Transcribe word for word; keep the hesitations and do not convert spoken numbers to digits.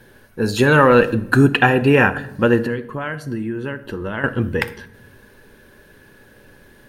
It's generally a good idea, but it requires the user to learn a bit.